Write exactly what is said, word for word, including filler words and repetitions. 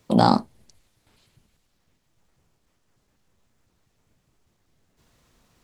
呢？